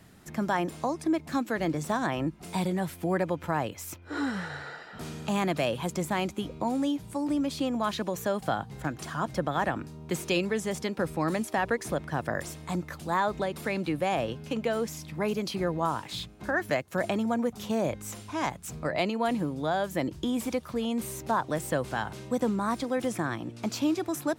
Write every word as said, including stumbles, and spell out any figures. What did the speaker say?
Combine ultimate comfort and design at an affordable price. Anabei has designed the only fully machine washable sofa from top to bottom. The stain-resistant performance fabric slipcovers and cloud-like frame duvet can go straight into your wash. Perfect for anyone with kids, pets, or anyone who loves an easy-to-clean, spotless sofa. With a modular design and changeable slip